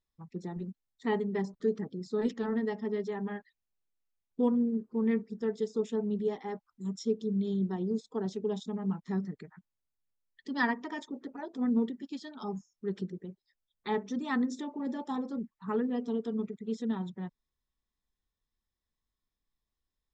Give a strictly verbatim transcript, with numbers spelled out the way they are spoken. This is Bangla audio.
যে আমি সারাদিন ব্যস্তই থাকি, সো এই কারণে দেখা যায় যে আমার ফোন ফোনের ভিতর যে সোশ্যাল মিডিয়া অ্যাপ আছে কি নেই বা ইউজ করা, সেগুলো আসলে আমার মাথায় থাকে না। তুমি আরেকটা কাজ করতে পারো, তোমার নোটিফিকেশন অফ রেখে দিবে। অ্যাপ যদি আনইনস্টল করে দাও তাহলে তো ভালোই হয়, তাহলে তো নোটিফিকেশন আসবে না।